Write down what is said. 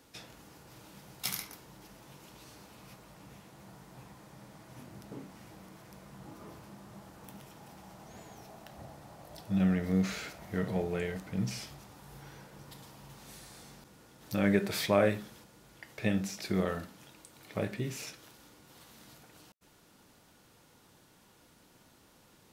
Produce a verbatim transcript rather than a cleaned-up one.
Now remove your all layer pins. Now I get the fly pins to our fly piece.